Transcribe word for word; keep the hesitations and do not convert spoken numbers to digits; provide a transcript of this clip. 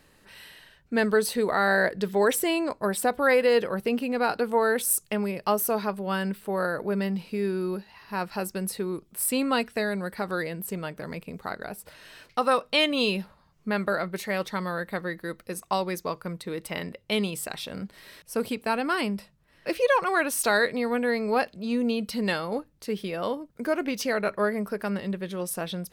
members who are divorcing or separated or thinking about divorce. And we also have one for women who have husbands who seem like they're in recovery and seem like they're making progress. Although any member of Betrayal Trauma Recovery Group is always welcome to attend any session. So keep that in mind. If you don't know where to start and you're wondering what you need to know to heal, go to B T R dot org and click on the individual sessions